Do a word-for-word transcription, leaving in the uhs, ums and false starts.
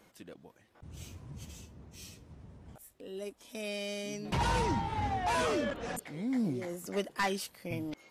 to that boy. Licking. Mm. Yes, with ice cream.